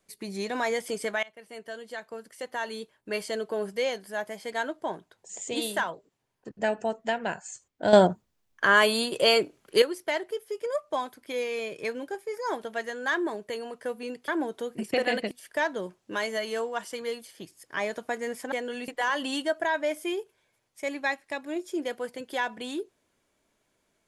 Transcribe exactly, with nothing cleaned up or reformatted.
pediram, mas assim, você vai acrescentando de acordo que você tá ali mexendo com os dedos até chegar no ponto. E Sim, sal. dá o ponto da massa. Ah, Aí, é, eu espero que fique no ponto, que eu nunca fiz, não. Tô fazendo na mão. Tem uma que eu vi na mão, tô esperando o liquidificador. Mas aí eu achei meio difícil. Aí eu tô fazendo isso no liquidar a liga pra ver se, se ele vai ficar bonitinho. Depois tem que abrir